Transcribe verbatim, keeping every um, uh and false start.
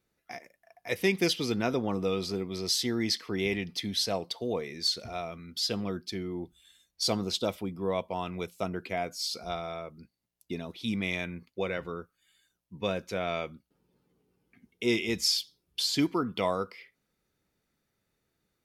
I, I think this was another one of those that it was a series created to sell toys, um, similar to some of the stuff we grew up on with Thundercats, um, you know, He-Man, whatever. But uh, it, it's super dark.